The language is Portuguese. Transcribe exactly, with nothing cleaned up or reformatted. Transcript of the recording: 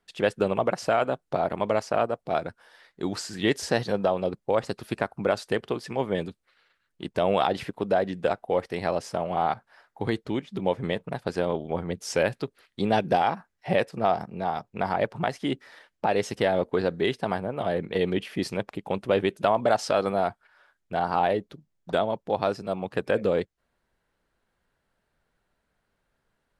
Se estivesse dando uma abraçada, para, uma abraçada, para. Eu- O jeito certo de dar o nó de costa é tu ficar com o braço o tempo todo se movendo. Então, a dificuldade da costa em relação à corretude do movimento, né? Fazer o movimento certo e nadar reto na, na, na raia, por mais que pareça que é uma coisa besta, mas não é, não, é, é meio difícil, né? Porque quando tu vai ver, tu dá uma abraçada na, na raia e tu dá uma porrada assim na mão que até dói.